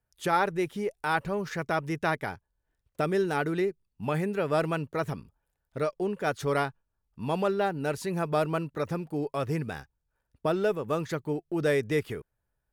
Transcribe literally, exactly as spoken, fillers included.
चारदेखि आठौँ शताब्दीताका तमिलनाडुले महेन्द्रवर्मन प्रथम र उनका छोरा ममल्ला नरसिंहवर्मन प्रथमको अधीनमा पल्लव वंशको उदय देख्यो।